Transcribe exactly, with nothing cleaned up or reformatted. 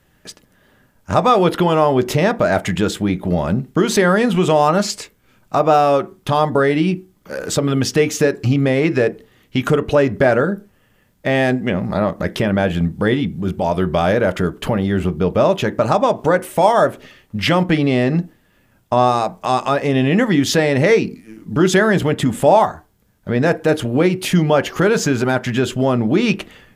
How about what's going on with Tampa after just week one? Bruce Arians was honest about Tom Brady, uh, some of the mistakes that he made, that he could have played better. And, you know, I don't, I can't imagine Brady was bothered by it after twenty years with Bill Belichick. But how about Brett Favre jumping in uh, uh, in an interview saying, hey, Bruce Arians went too far. I mean, that that's way too much criticism after just one week.